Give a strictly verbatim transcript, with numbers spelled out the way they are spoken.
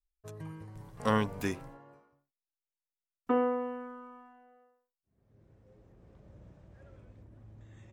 Un dé.